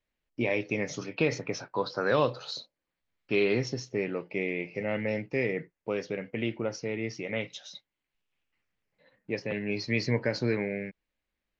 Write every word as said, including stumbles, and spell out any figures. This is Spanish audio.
y ahí tienen su riqueza, que es a costa de otros, que es este, lo que generalmente puedes ver en películas, series y en hechos. Y hasta en el mismísimo caso de un